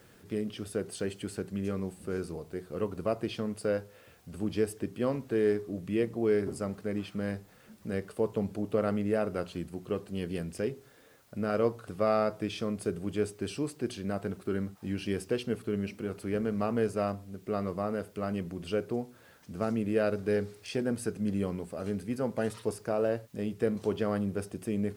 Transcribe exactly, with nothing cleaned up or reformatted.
pięćset sześćset milionów złotych. Rok dwa tysiące dwudziesty piąty, ubiegły, zamknęliśmy kwotą półtora miliarda, czyli dwukrotnie więcej. Na rok dwa tysiące dwudziesty szósty, czyli na ten, w którym już jesteśmy, w którym już pracujemy, mamy zaplanowane w planie budżetu dwa miliardy siedemset milionów, a więc widzą Państwo skalę i tempo działań inwestycyjnych,